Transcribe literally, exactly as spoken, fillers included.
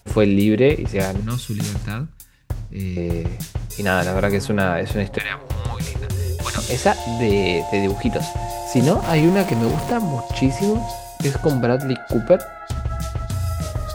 fue libre y se ganó su libertad. Eh, y nada, la verdad que es una, es una historia muy linda. Bueno, esa de, de dibujitos. Si no, hay una que me gusta muchísimo, que es con Bradley Cooper.